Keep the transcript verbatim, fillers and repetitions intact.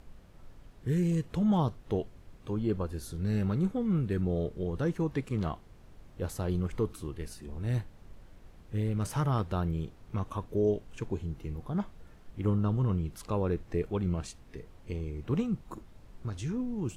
えー、トマトといえばですね、まあ、日本でも代表的な野菜の一つですよね。えー、まあサラダに、まあ、加工食品っていうのかな、いろんなものに使われておりまして、えー、ドリンク、まあ、ジュー